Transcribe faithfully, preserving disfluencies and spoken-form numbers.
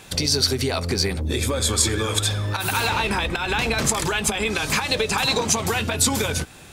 Dieses Revier abgesehen. Ich weiß, was hier läuft. An alle Einheiten, Alleingang von Brand verhindern. Keine Beteiligung von Brand bei Zugriff.